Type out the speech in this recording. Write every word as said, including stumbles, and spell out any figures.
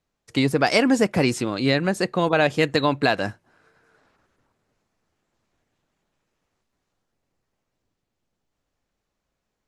Que yo sepa, Hermes es carísimo y Hermes es como para gente con plata.